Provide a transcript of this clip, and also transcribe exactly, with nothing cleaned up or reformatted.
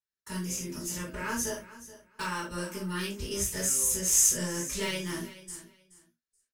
kann nicht in unserer Brase, aber gemeint ist, dass es äh, kleine